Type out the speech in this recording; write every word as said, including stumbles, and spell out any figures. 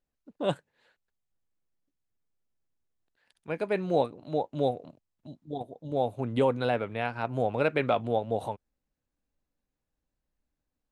มันก็เป็นหมวกหมวกหมวกหมวกหมวกหุ่นยนต์อะไรแบบเนี้ยครับหมวกมันก็จะเป็นแบบหมวกหมวกของ